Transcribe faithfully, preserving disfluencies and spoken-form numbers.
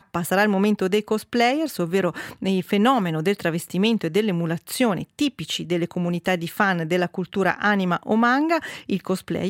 Passerà il momento dei cosplayers, ovvero il fenomeno del travestimento e dell'emulazione tipici delle comunità di fan della cultura anima o manga. Il cosplay